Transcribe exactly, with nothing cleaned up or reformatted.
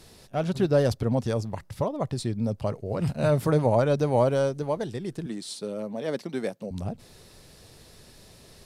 Ellers så trodde jeg Jesper og Mathias i hvert fall hadde vært i Syden et par år. For det var, det var, det var veldig lite lys, Marie. Jeg vet ikke om du vet noe om det her?